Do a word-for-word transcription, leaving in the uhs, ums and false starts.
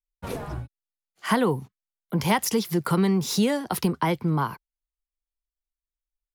Hallo und herzlich willkommen hier auf dem Alten Markt.